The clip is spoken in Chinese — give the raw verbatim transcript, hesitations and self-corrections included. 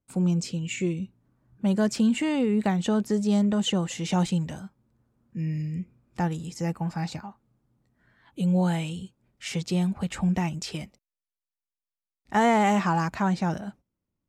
负面情绪。每个情绪与感受之间都是有时效性的。嗯，到底是在攻啥小？因为时间会冲淡一切。哎哎哎，好啦，开玩笑的。